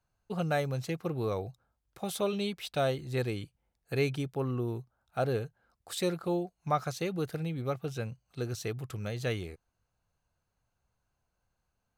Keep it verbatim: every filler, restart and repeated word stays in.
होननाय मोनसे फोरबोआव फसलनि फिथाइ जेरै रेगी पल्लू आरो खुसेरखौ माखासे बोथोरनि बिबारफोरजों लोगोसे बुथुमनाय जायो।